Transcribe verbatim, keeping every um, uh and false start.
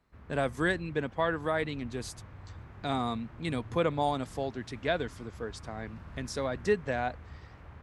that I've written, been a part of writing, and just, um, you know, put them all in a folder together for the first time. And so I did that.